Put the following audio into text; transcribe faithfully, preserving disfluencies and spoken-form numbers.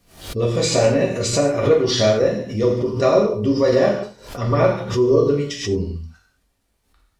La façana està arrebossada i el portal dovellat amb arc rodó de mig punt.